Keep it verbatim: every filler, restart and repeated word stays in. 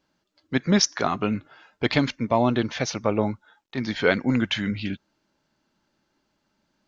Mit Mistgabeln bekämpften Bauern den Fesselballon, den sie für ein Ungetüm hielten.